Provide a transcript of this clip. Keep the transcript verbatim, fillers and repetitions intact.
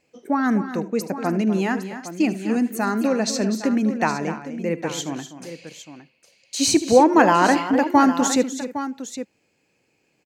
quanto questa pandemia stia influenzando la salute mentale delle persone. Ci si può ammalare da quanto si è